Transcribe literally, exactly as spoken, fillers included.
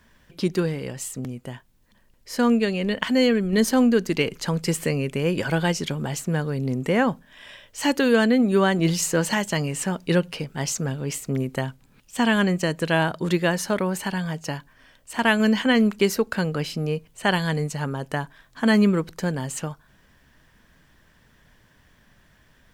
기도회였습니다. 성경에는 하나님을 믿는 성도들의 정체성에 대해 여러 가지로 말씀하고 있는데요. 사도 요한은 요한 일서 사 장에서 이렇게 말씀하고 있습니다. 사랑하는 자들아, 우리가 서로 사랑하자. 사랑은 하나님께 속한 것이니 사랑하는 자마다 하나님으로부터 나서